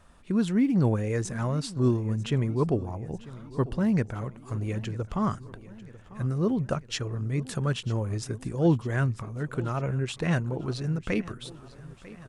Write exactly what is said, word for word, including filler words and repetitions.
He was reading away as Alice, Lulu, and Jimmy Wibblewobble were playing about on the edge of the pond, and the little duck children made so much noise that the old grandfather could not understand what was in the papers.